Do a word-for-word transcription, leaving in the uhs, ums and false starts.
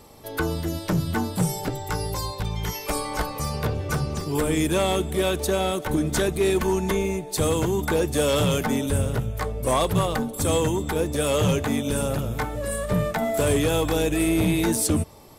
वैराग्याच्या कुंचगेवुनी चौक जाडिला बाबा चौक जाडिला दयावरी सु